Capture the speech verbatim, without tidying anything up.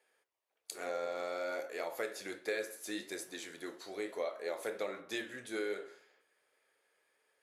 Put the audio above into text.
Euh, et en fait, il le teste, tu sais, il teste des jeux vidéo pourris, quoi. Et en fait, dans le début de...